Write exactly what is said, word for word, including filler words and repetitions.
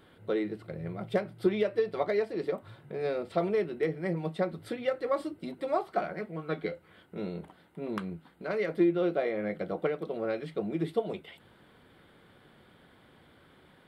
これですかね。まあ、ちゃんと釣りやってると分かりやすいですよ。うん、サムネイルでね、もうちゃんと釣りやってますって言ってますからね、こんだけ。うん。うん。何や釣り動画やないかと怒られることもないでしかも見る人もいたい。